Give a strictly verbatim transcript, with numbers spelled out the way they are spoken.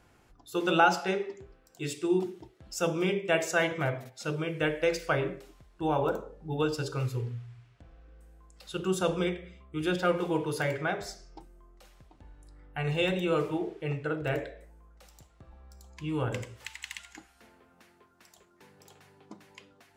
So the last step is to submit that sitemap, submit that text file to our Google Search Console. So to submit, you just have to go to sitemaps, and here you have to enter that U R L.